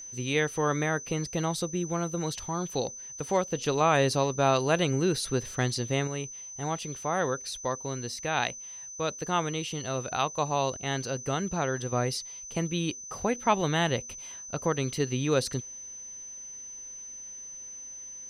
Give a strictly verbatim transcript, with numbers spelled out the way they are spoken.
The year for Americans can also be one of the most harmful. The fourth of July is all about letting loose with friends and family and watching fireworks sparkle in the sky. But the combination of alcohol and a gunpowder device can be quite problematic, according to the U S Con-